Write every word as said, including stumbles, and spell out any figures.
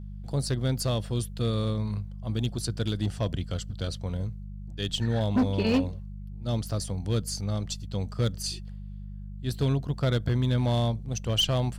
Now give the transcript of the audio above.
Consecvența a fost, uh, am venit cu setările din fabrică, aș putea spune. Deci nu am, okay. uh, n-am stat să o învăț, n-am citit-o în cărți. Este un lucru care pe mine m-a, nu știu, așa am